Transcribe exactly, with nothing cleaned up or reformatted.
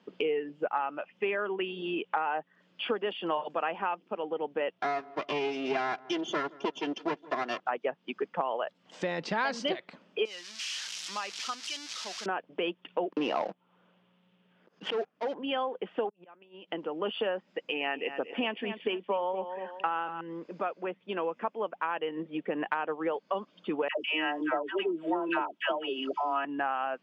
is um, fairly uh, traditional, but I have put a little bit of a uh, in-source kitchen twist on it, I guess you could call it. Fantastic. And this is my pumpkin coconut baked oatmeal. So oatmeal is so yummy and delicious, and it's a pantry staple. Um, but with, you know, a couple of add-ins, you can add a real oomph to it and uh, really warm that belly on uh,